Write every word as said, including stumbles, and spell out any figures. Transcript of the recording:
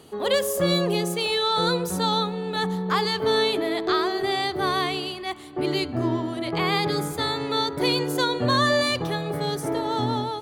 Och det sänges i omsom. Alle vegne, alle vegne. Vil det gå, det er det samme ting som alle kan forstå.